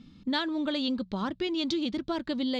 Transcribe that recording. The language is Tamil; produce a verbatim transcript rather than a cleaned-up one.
நான் உங்களை இங்கு பார்ப்பேன் என்று எதிர்பார்க்கவில்லை.